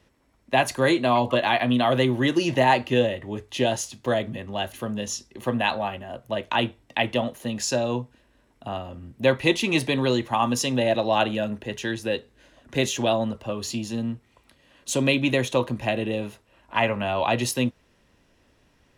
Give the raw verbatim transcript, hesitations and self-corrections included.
That's great and all, but I, I mean, are they really that good with just Bregman left from this from that lineup? Like, I, I don't think so. Um, their pitching has been really promising. They had a lot of young pitchers that pitched well in the postseason, so maybe they're still competitive. I don't know. I just think